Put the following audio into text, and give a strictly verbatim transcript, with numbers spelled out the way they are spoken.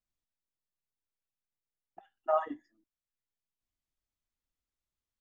Daha iyi.